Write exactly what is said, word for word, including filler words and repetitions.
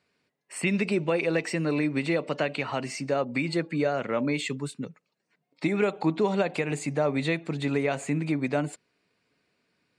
Sindagi by ಎಲೆಕ್ಷನ್ನಲ್ಲಿ ವಿಜಯ ಪತಾಕೆ ಹಾರಿಸಿದ ಬಿಜೆಪಿಯ ರಮೇಶ್ ಬುಸ್ನೂರ್. ತೀವ್ರ ಕುತೂಹಲ ಕೆರಳಿಸಿದ ವಿಜಯಪುರ ಜಿಲ್ಲೆಯ ಸಿಂದಗಿ ವಿಧಾನಸಭೆ